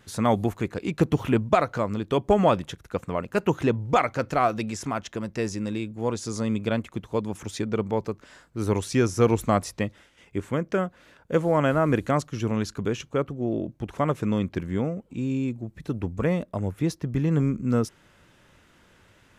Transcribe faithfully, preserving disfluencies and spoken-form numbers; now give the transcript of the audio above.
с една обувка и като хлебарка, нали, той е по-младичък такъв навалник, като хлебарка трябва да ги смачкаме тези, нали, говори се за имигранти, които ходят в Русия да работят, за Русия, за руснаците. И в момента Евола на една американска журналистка беше, която го подхвана в едно интервю и го пита, добре, ама вие сте били на... на...